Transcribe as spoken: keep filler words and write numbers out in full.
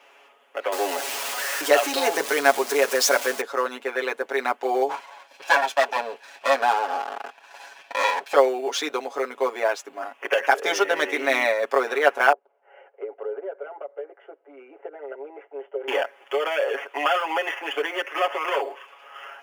Να το δούμε. Γιατί αυτό... λέτε πριν από τρία, τέσσερα, πέντε χρόνια και δεν λέτε πριν από τέλος πάντων ένα ε, πιο σύντομο χρονικό διάστημα? Κοιτάξτε, ταυτίζονται ε, με την ε, Προεδρία Τραμπ. Η Προεδρία Τραμπ απέδειξε ότι ήθελε να μείνει στην ιστορία. Τώρα μάλλον μένει στην ιστορία για τους λάθος λόγους.